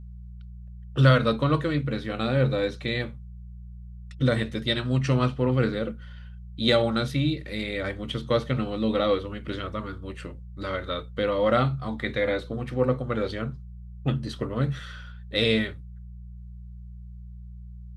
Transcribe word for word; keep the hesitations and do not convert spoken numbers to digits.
La verdad, con lo que me impresiona de verdad es que la gente tiene mucho más por ofrecer y aún así eh, hay muchas cosas que no hemos logrado. Eso me impresiona también mucho, la verdad. Pero ahora, aunque te agradezco mucho por la conversación, discúlpame, eh,